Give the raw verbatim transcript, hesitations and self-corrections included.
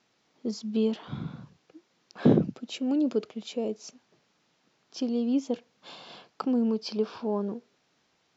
сбер почему не подключается телевизор к моему телефону